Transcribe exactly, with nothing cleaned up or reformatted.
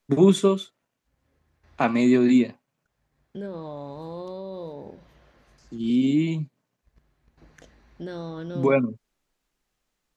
Buzos a mediodía. No. Y No, no. bueno,